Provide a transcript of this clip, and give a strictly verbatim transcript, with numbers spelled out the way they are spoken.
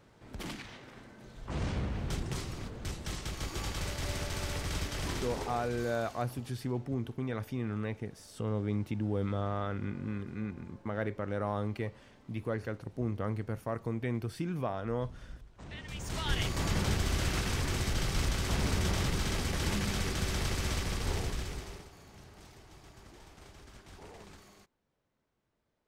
Al, al successivo punto, quindi alla fine non è che sono ventidue, ma mh, magari parlerò anche di qualche altro punto, anche per far contento Silvano.